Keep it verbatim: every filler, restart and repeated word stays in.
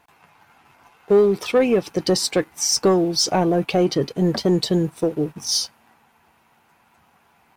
All three of the district's schools are located in Tinton Falls.